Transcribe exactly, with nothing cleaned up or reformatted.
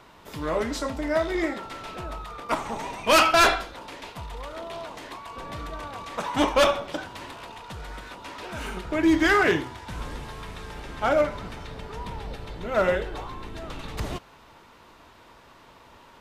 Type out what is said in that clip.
Throwing something at me? What? What are you doing? I don't... Alright.